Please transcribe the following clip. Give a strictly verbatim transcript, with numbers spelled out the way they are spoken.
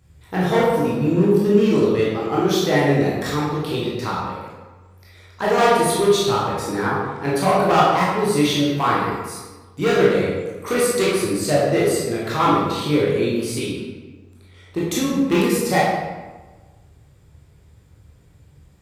And hopefully we move the needle a bit on understanding that complicated topic. I'd like to switch topics now and talk about acquisition finance. The other day, Chris Dixon said this in a comment here at A B C. The two biggest tech